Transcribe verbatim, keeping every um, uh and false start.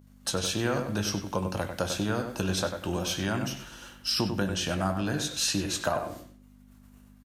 Cessió de subcontractació de les actuacions subvencionables si escau.